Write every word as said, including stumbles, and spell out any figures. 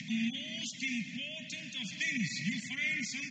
The most important of things, you find some